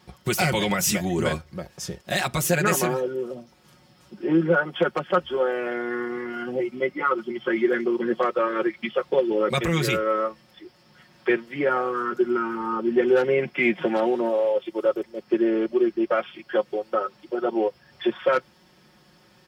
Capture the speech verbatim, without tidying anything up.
Questo eh, è poco beh, ma sicuro. Beh, beh, sì. eh, a passare no, adesso. Il, cioè, il passaggio è immediato. Se mi stai chiedendo come si fa da rugby a poco, ma proprio così. Sì. Per via della, degli allenamenti, insomma, uno si potrà permettere pure dei passi più abbondanti. Poi dopo c'è stato